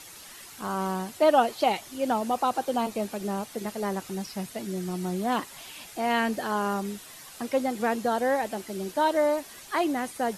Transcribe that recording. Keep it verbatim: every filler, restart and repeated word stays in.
Ah, pero siya, you know, mapapatunayan ko 'yan 'pag na pinakilala ko na siya sa inyo mamaya. And, um, ang kanyang granddaughter at ang kanyang daughter ay nasa